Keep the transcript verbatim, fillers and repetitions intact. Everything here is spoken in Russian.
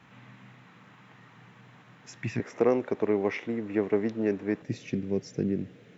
список стран которые вошли в евровидение две тысячи двадцать один